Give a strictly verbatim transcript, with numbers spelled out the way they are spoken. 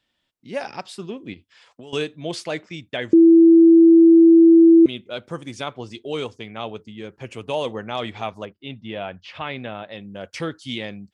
Yeah, absolutely. Will it most likely diver- I mean, a perfect example is the oil thing now with the uh, petrodollar, where now you have like India and China and uh, Turkey and